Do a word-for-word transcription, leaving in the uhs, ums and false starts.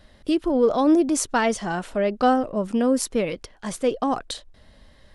People will only despise her for a girl of no spirit, as they ought.